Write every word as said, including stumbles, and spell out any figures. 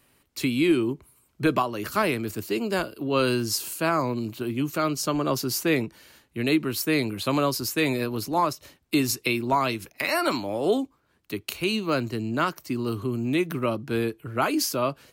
to you, B'balei Chayim, if the thing that was found, you found someone else's thing, your neighbor's thing, or someone else's thing that was lost, is a live animal, Dekevan denakti lehu nigra b'raisa,